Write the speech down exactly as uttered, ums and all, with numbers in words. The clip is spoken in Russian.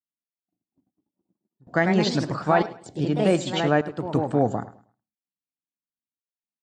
Конечно, похвалить, передайте человеку тупого.